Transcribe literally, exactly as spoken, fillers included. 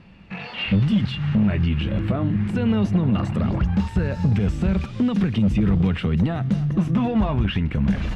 Діч на Дідж еф ем – це не основна страва. Це десерт наприкінці робочого дня з двома вишеньками.